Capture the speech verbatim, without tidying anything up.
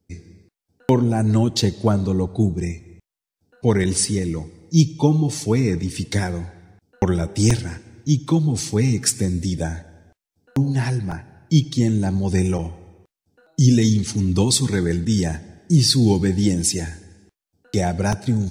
por la noche cuando lo cubre, por el cielo y cómo fue edificado, por la tierra y cómo fue extendida, por un alma y quien la modeló, y le infundó su rebeldía y su obediencia, que habrá triunfado.